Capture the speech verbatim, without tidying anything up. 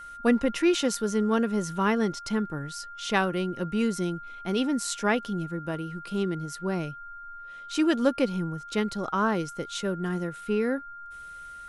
When Patricius was in one of his violent tempers, shouting, abusing, and even striking everybody who came in his way, she would look at him with gentle eyes that showed neither fear